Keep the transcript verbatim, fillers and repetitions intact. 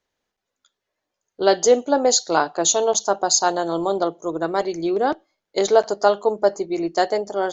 L'exemple més clar que això no està passant en el món del programari lliure és la total compatibilitat entre les